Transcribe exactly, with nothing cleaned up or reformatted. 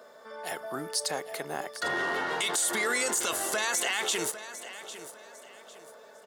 at Roots Tech Connect. Experience the fast action. Fast action.